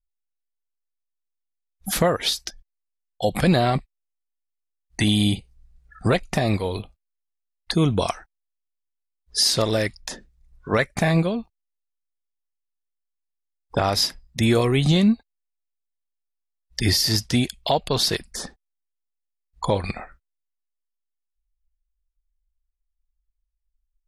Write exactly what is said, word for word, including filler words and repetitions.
First, open up the rectangle toolbar. Select rectangle, that's the origin. This is the opposite corner.